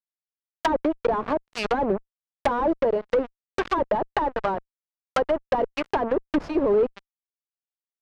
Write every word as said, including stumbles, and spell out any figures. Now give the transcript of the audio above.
ਸਾਡੀ ਗ੍ਰਾਹਕ ਸੇਵਾ ਨੂੰ ਕਾਲ ਕਰਨ ਲਈ ਤੁਹਾਡਾ ਧੰਨਵਾਦ। ਮਦਦ ਕਰਕੇ ਸਾਨੂੰ ਖੁਸ਼ੀ ਹੋਵੇਗੀ।